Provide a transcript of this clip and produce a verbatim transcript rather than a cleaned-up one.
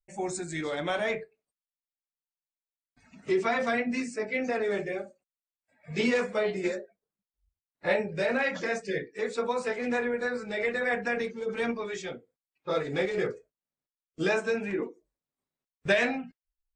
force is zero. Am I right? If I find the second derivative df by dx and then I test it, if suppose second derivative is negative at that equilibrium position, sorry, negative, less than zero, then